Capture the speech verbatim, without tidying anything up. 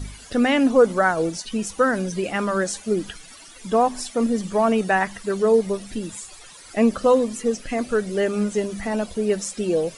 To manhood roused, he spurns the amorous flute, doffs from his brawny back the robe of peace, and clothes his pampered limbs in panoply of steel,